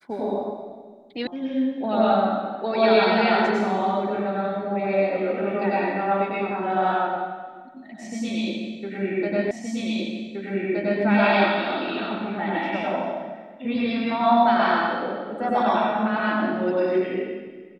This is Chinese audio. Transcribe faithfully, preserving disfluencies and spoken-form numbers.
错，因为我我养了两只猫，我就能会有时候感觉到非常的亲密，就是跟亲密，就是跟抓痒痒一样，很难受。就是因为猫吧，我我在网上发很多，就是